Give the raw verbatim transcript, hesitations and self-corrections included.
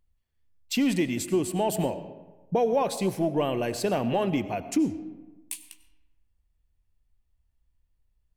Tuesday dey slow small small, but work still full ground like say na Monday part two.